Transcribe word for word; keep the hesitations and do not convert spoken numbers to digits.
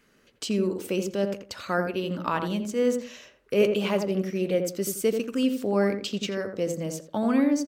to Facebook targeting audiences. It has been created specifically for teacher business owners